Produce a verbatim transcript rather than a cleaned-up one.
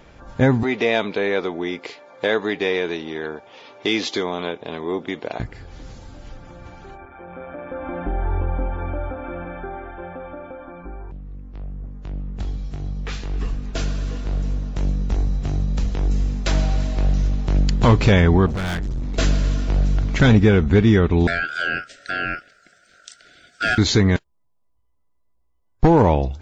Every damn day of the week, every day of the year, he's doing it, and we'll be back. Okay, we're back. I'm trying to get a video to using a coral.